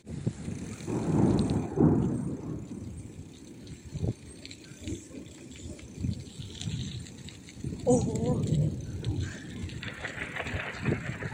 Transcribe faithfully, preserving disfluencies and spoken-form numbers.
โอ้โห